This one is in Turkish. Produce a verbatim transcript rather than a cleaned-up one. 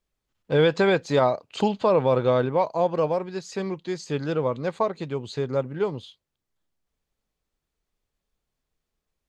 Evet evet ya, Tulpar var galiba. Abra var, bir de Semruk diye serileri var. Ne fark ediyor bu seriler biliyor musun?